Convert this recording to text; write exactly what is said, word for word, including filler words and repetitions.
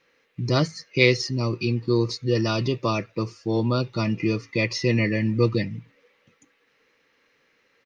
Thus Hesse now includes the larger part of the former county of Katzenelnbogen.